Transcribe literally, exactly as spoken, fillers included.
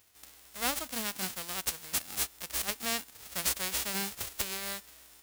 Arousal can happen for lots of reasons. Excitement, frustration, fear,